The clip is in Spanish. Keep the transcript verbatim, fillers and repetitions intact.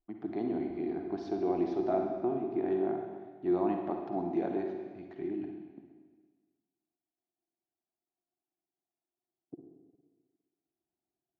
muy pequeño y que después se globalizó tanto y que haya llegado a un impacto mundial es, es increíble.